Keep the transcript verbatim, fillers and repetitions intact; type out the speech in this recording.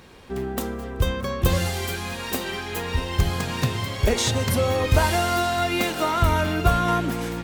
عشق تو برای قلبم